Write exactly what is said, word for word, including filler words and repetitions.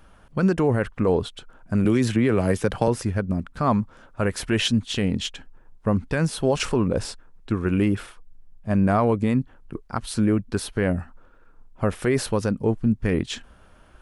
When the door had closed and Louise realized that Halsey had not come, her expression changed from tense watchfulness to relief, and now again to absolute despair. Her face was an open page.